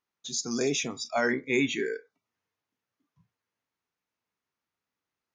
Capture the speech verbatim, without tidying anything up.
Installations are in Asia.